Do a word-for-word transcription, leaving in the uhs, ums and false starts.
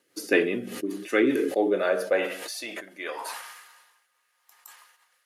Sustaining with trade organized by Seeker Guild.